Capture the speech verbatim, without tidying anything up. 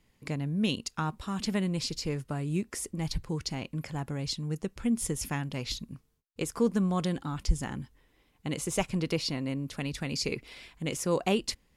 going to meet are part of an initiative by Yoox Net-a-Porter in collaboration with the Prince's Foundation. It's called The Modern Artisan, and it's the second edition in twenty twenty-two, and it saw eight